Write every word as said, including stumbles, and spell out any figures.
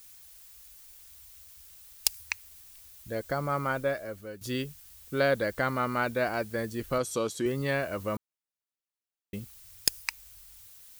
Ɖeka mama ɖe eve dzi kple ɖeka mama ɖe ade dzi ƒe sɔsɔe nye eve.